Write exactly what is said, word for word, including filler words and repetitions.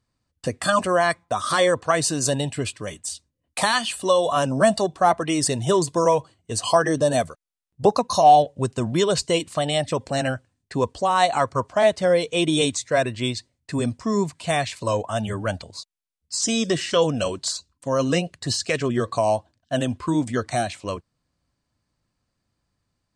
to counteract the higher prices and interest rates. Cash flow on rental properties in Hillsborough is harder than ever. Book a call with the Real Estate Financial Planner to apply our proprietary eighty-eight strategies to improve cash flow on your rentals. See the show notes for a link to schedule your call and improve your cash flow.